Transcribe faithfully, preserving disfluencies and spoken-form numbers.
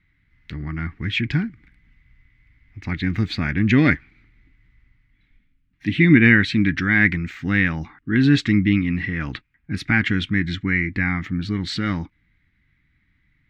Don't want to waste your time. I'll talk to you on the flip side. Enjoy! The humid air seemed to drag and flail, resisting being inhaled, as Patros made his way down from his little cell.